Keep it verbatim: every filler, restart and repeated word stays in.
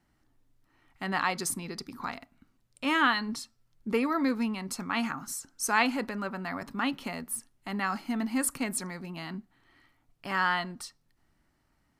and that I just needed to be quiet. And they were moving into my house. So I had been living there with my kids, and now him and his kids are moving in. And